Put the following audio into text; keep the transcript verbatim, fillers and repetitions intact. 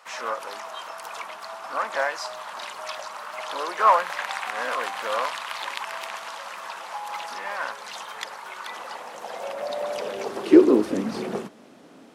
shortly. Alright guys, where are we going? There we go. Yeah. Cute little things.